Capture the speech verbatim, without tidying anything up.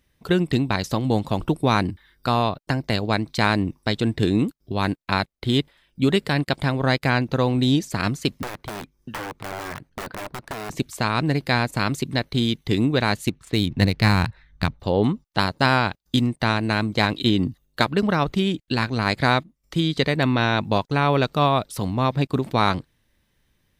ครึ่งถึงบ่ายสองโมงของทุกวันก็ตั้งแต่วันจันทร์ไปจนถึงวันอาทิตย์อยู่ด้วยกันกับทางรายการตรงนี้สามสิบนาทีโดยประมาณนะครับก็คือ สิบสามนาฬิกาสามสิบนาทีถึงเวลา สิบสี่นาฬิกากับผมตาตาอินตานามยางอินกับเรื่องราวที่หลากหลายครับที่จะได้นำมาบอกเล่าแล้วก็ส่งมอบให้คุณผู้ฟัง